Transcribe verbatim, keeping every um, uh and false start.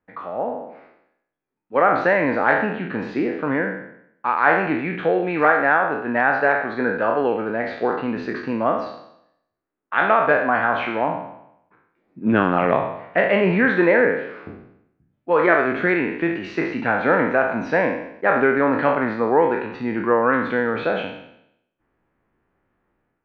I call. What I'm saying is I think you can see it from here. I think if you told me right now that the NASDAQ was going to double over the next fourteen to sixteen months, I'm not betting my house you're wrong. No, not at all. And, and here's the narrative. Well, yeah, but they're trading at fifty, sixty times earnings. That's insane. Yeah, but they're the only companies in the world that continue to grow earnings during a recession.